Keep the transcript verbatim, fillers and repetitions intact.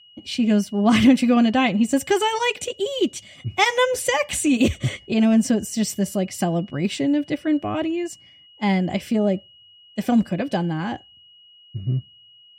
she goes, well, why don't you go on a diet? And he says, because I like to eat and I'm sexy, you know? And so it's just this like celebration of different bodies. And I feel like the film could have done that. Mm-hmm.